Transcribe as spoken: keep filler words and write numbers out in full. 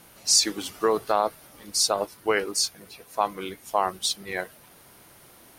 She was brought up in South Wales and her family farms near.